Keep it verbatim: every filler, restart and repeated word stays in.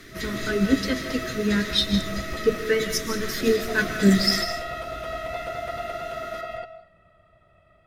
A eutectic reaction depends on a few factors.